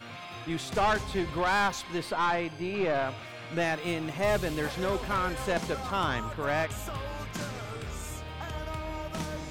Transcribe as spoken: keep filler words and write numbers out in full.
you start to grasp this idea that in heaven there's no concept of time, correct?